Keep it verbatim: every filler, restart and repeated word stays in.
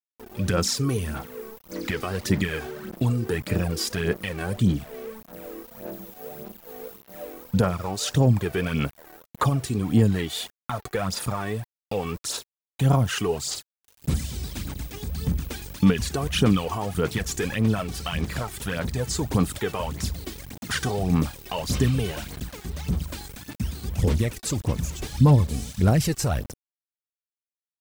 Das Meer. Gewaltige, unbegrenzte Energie. Daraus Strom gewinnen. Kontinuierlich, abgasfrei und geräuschlos. Mit deutschem Know-how wird jetzt in England ein Kraftwerk der Zukunft gebaut. Strom aus dem Meer. Projekt Zukunft. Morgen, gleiche Zeit.